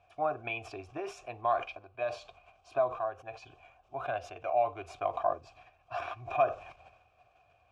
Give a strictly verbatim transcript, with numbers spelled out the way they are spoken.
It's one of the mainstays. This and March are the best spell cards next to, what can I say, they're all good spell cards. But